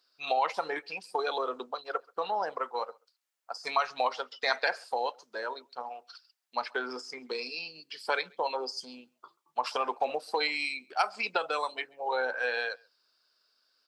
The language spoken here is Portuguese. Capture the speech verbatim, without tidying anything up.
mostra meio quem foi a loira do banheiro, porque eu não lembro agora. Assim, mas mostra, tem até foto dela, então, umas coisas assim, bem diferentonas, assim, mostrando como foi a vida dela mesmo, é, é,